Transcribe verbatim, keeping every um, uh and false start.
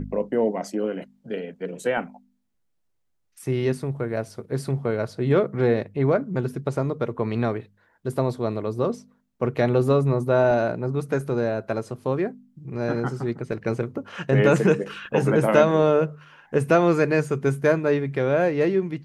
propio vacío del, de, del océano. Sí, es un juegazo, es un juegazo. Yo re- igual me lo estoy pasando, pero con mi novia. Lo estamos jugando los dos, porque a los dos nos da, nos gusta esto de la talasofobia. No, no sé si ubicas el concepto. Sí, sí, Entonces, sí, es- completamente. estamos, estamos en eso, testeando ahí que va, y hay un bicho